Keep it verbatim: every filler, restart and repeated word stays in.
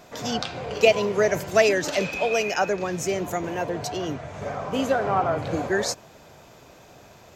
Keep getting rid of players and pulling other ones in from another team. These are not our Cougars.